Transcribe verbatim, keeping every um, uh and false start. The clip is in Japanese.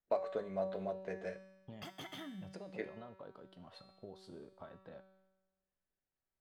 パクトにまとまってて、ね、八ヶ岳は何回か行きましたね、コース変えて。